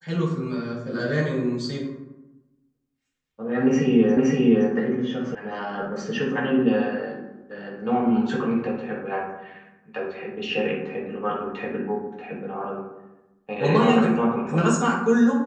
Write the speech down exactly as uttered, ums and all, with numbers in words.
حلو في الم... في الأغاني والموسيقى. طب انا نسي نسي انت جيت للشخص، انا بس شوف انا ال- ال- النوع من الموسيقى اللي انت بتحبه يعني. انت بتحب الشرقي، بتحب الغربي، بتحب البوب، بتحب العربي؟ آه، ايه والله نوع الاغاني يعني بتاعك أنا المفضل؟ بسمع كله،